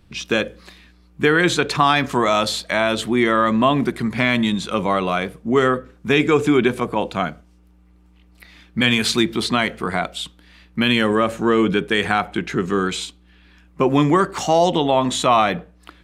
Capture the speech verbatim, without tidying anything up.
that there is a time for us as we are among the companions of our life where they go through a difficult time. Many a sleepless night, perhaps. Many a rough road that they have to traverse. But when we're called alongside